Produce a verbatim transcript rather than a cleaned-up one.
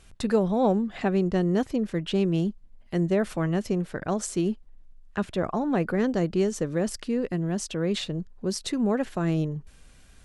To go home, having done nothing for Jamie, and therefore nothing for Elsie, after all my grand ideas of rescue and restoration, was too mortifying.